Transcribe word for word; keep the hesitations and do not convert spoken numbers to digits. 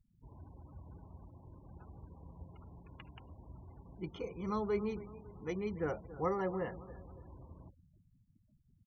You can't, you know, they need, they need to, what do they win?